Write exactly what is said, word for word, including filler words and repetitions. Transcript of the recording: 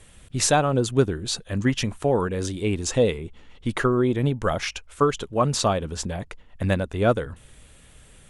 He sat on his withers, and reaching forward as he ate his hay, he curried and he brushed, first at one side of his neck, and then at the other.